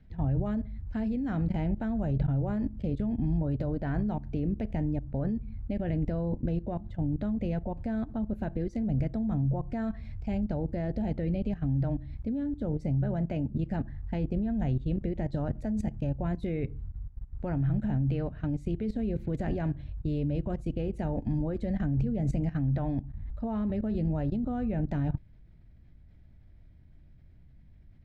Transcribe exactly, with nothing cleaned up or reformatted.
台灣，派遣艦艇包圍台灣，其中五枚導彈落點逼近日本，呢個令到美國從當地嘅國家，包括發表聲明嘅東盟國家，聽到嘅都係對呢啲行動點樣造成不穩定，以及係點樣危險，表達咗真實嘅關注。布林肯強調，行事必須要負責任，而美國自己就唔會進行挑釁性嘅行動。佢話美國認為應該讓大